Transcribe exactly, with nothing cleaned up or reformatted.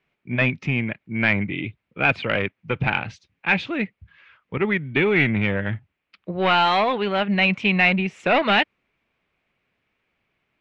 nineteen ninety. That's right, the past. Ashley, what are we doing here? Well, we love nineteen ninety so much.